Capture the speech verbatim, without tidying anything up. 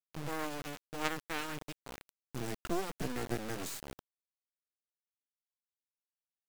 I grew up in northern Minnesota.